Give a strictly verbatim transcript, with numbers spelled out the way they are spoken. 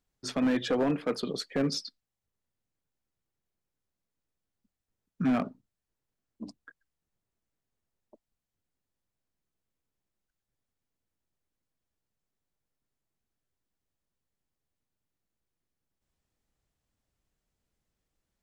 Das war Nature One, falls du das kennst. Ja.